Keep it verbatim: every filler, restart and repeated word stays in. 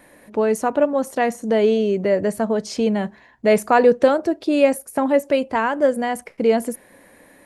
Pois só para mostrar isso daí, de- dessa rotina da escola e o tanto que as- são respeitadas, né, as crianças